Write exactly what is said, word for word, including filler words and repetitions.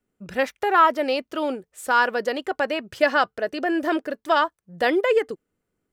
भ्रष्टराजनेतॄन् सार्वजनिकपदेभ्यः प्रतिबन्धं कृत्वा दण्डयतु।